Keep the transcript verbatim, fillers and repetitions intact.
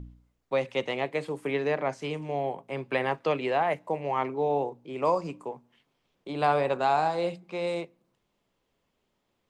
pues que tenga que sufrir de racismo en plena actualidad es como algo ilógico. Y la verdad es que